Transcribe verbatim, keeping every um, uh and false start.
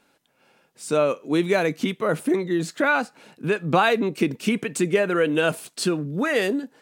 So we've got to keep our fingers crossed that Biden can keep it together enough to win